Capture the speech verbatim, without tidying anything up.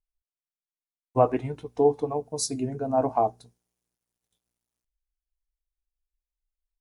O labirinto torto não conseguiu enganar o rato.